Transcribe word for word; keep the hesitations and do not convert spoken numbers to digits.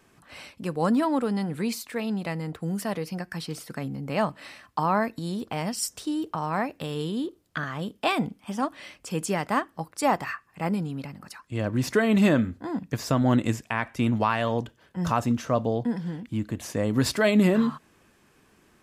이게 원형으로는 restrain이라는 동사를 생각하실 수가 있는데요. R-E-S-T-R-A-I-N 해서 제지하다, 억제하다 라는 의미라는 거죠. Yeah, restrain him. 음. If someone is acting wild, 음. causing trouble, 음흠. you could say restrain him.